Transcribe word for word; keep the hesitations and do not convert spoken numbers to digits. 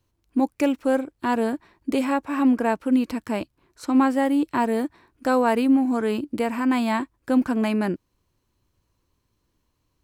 मक्केलफोर आरो देहा फाहामग्राफोरनि थाखाय समाजारि आरो गावारि महरै देरहानाया गोमखांनायमोन।